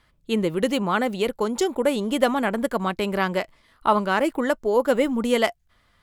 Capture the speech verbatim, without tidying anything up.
இந்த விடுதி மாணவியர் கொஞ்சம் கூட இங்கிதமா நடந்துக்க மாட்டேங்கிறாங்க, அவங்க அறைக்குள்ள போகவே முடியல.